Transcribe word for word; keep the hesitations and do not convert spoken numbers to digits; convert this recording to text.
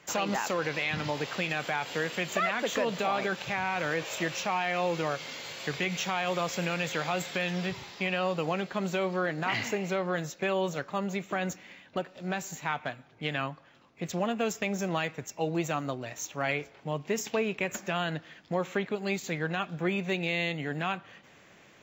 some up. sort of animal to clean up after. If it's That's an actual dog point. or cat, or it's your child or your big child, also known as your husband, you know, the one who comes over and knocks things over and spills, or clumsy friends. Look, messes happen, you know. It's one of those things in life that's always on the list, right? Well, this way it gets done more frequently, so you're not breathing in, you're not